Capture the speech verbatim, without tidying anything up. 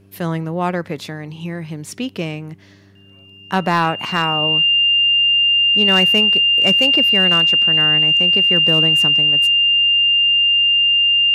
filling the water pitcher and hear him speaking about how, you know, I think I think if you're an entrepreneur, and I think if you're building something that's